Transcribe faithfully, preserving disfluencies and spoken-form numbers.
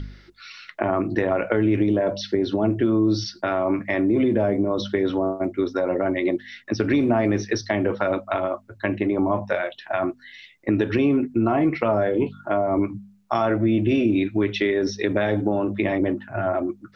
Um, there are early relapse phase one, twos, um, and newly diagnosed phase one, twos that are running. And, and so DREAM nine is, is kind of a, a continuum of that. Um, in the DREAM nine trial, um, R V D, which is a backbone P I M I D um,